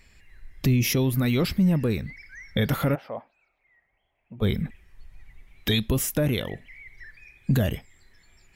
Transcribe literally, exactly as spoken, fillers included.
Ты еще узнаешь меня, Бэйн? Это хорошо. Бэйн. Ты постарел. Гарри.